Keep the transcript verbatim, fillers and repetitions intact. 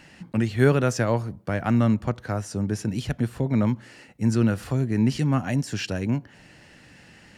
Und ich höre das ja auch bei anderen Podcasts so ein bisschen. Ich habe mir vorgenommen, in so eine Folge nicht immer einzusteigen,